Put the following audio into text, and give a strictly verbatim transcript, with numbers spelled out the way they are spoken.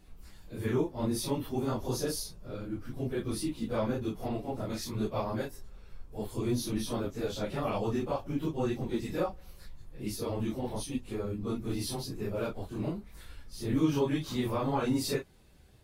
vélo en essayant de trouver un process euh, le plus complet possible qui permette de prendre en compte un maximum de paramètres pour trouver une solution adaptée à chacun. Alors au départ plutôt pour des compétiteurs, et il s'est rendu compte ensuite qu'une bonne position c'était valable pour tout le monde. C'est lui aujourd'hui qui est vraiment à l'initiative